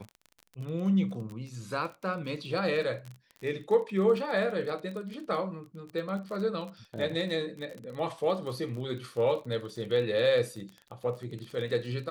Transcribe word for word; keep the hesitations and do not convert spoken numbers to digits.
Um único, exatamente, já era. Ele copiou, já era, já tenta digital, não, não tem mais o que fazer, não. É. É, né, né, né, uma foto, você muda de foto, né? Você envelhece, a foto fica diferente, a digital